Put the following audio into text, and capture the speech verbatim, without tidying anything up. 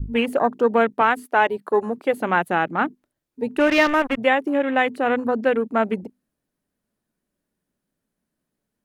बीस अक्टोबर पाँच तारिकको मुख्य समाचारमा भिक्टोरियामा विद्यार्थीहरूलाई चरणबद्ध रूपमा विद्या